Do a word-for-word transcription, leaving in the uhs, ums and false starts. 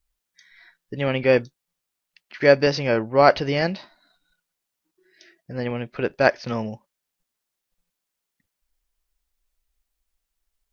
Then you want to go grab this and go right to the end, and then you want to put it back to normal.